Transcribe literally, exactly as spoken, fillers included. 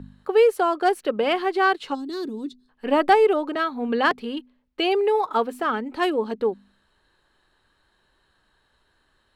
એકવીસ ઓગસ્ટ બે હજાર છના રોજ હૃદયરોગના હુમલાથી તેમનું અવસાન થયું હતું.